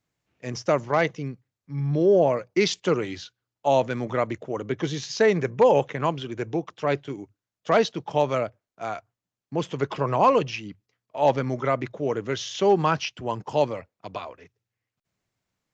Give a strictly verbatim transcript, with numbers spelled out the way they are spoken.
and start writing more histories of the Mugrabi quarter, because it's say in the book, and obviously the book try to tries to cover uh, most of the chronology of the Mugrabi quarter. There's so much to uncover about it.